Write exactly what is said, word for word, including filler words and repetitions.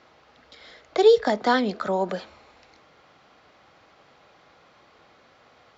три кота микробы